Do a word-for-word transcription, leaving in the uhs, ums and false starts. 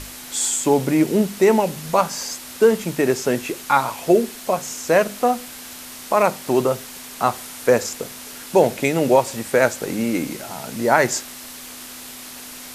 sobre um tema bastante interessante, a roupa certa para toda a festa. Bom, quem não gosta de festa, e aliás,